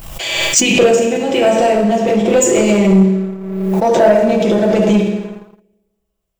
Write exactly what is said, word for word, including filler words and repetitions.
Sí, pero sí me motivaste a ver unas películas. Eh, otra vez me quiero repetir.